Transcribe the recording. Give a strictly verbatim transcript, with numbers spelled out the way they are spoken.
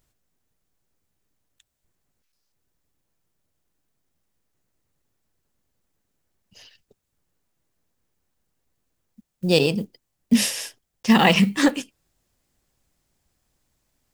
Vậy trời ơi.